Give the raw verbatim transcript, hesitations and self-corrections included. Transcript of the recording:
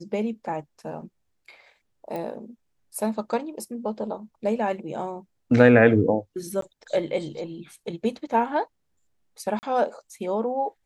بالنسبة لي بتاعت آه، بس أنا فكرني باسم البطلة ليلى علوي. اه ليلى علوي اه. بالظبط ال ال ال البيت بتاعها بصراحة اختياره